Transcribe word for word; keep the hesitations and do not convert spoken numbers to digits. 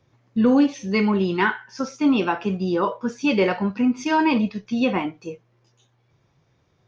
Luis de Molina sosteneva che Dio possiede la comprensione di tutti gli eventi.